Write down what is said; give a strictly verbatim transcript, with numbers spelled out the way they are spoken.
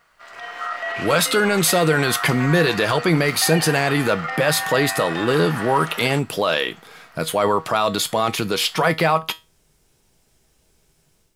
Western and Southern is committed to helping make Cincinnati the best place to live, work, and play. That's why we're proud to sponsor the Strikeout